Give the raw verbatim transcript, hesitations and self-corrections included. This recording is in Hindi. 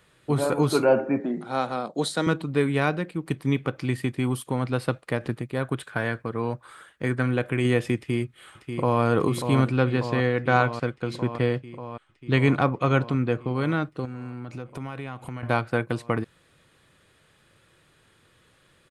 उस मैम उसको उस डांटती थी। हाँ हाँ, उस समय तो देव याद है कि वो कितनी पतली सी थी, उसको मतलब सब कहते थे कि यार कुछ खाया करो, एकदम लकड़ी जैसी थी। और उसकी मतलब जैसे डार्क सर्कल्स भी थे। लेकिन अब अगर तुम देखोगे ना, तुम मतलब तुम्हारी आंखों में डार्क सर्कल्स पड़